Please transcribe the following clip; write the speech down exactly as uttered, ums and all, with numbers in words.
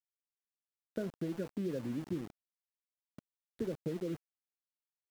但随着毕业的临近，这个回国的